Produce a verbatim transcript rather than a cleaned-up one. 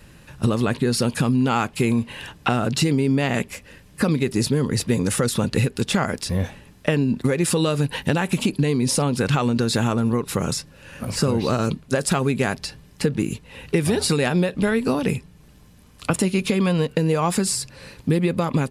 A Love Like Yours Don't Come Knocking, uh, Jimmy Mack, Come and Get These Memories being the first one to hit the charts. Yeah. And Ready for Lovin', and I could keep naming songs that Holland Dozier Holland wrote for us. Of so uh, that's how we got to be. Eventually, wow. I met Berry Gordy. I think he came in the, in the office maybe about my